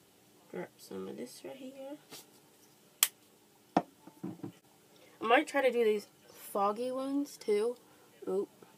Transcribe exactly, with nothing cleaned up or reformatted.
grab some of this right here. I might try to do these foggy ones too. Oop,